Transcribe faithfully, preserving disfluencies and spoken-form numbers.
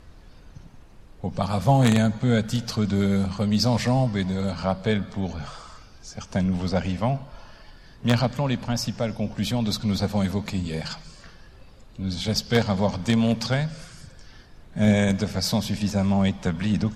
Auparavant, et un peu à titre de remise en jambe et de rappel pour certains nouveaux arrivants, bien rappelons les principales conclusions de ce que nous avons évoqué hier. J'espère avoir démontré euh, de façon suffisamment établie et